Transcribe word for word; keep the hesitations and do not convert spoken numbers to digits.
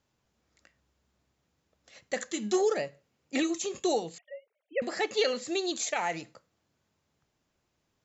Так ты дура или очень толстая? Я бы хотела сменить шарик.